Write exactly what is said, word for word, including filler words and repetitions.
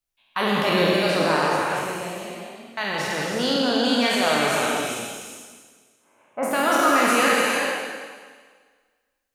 al interior de los hogares, a nuestros niños, niñas y adolescentes. Estamos convencidos